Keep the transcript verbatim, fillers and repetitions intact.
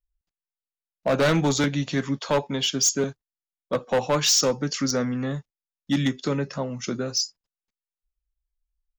آدم بزرگی که رو تاپ نشسته و پاهاش ثابت رو زمینه یه لیپتون تموم شده است.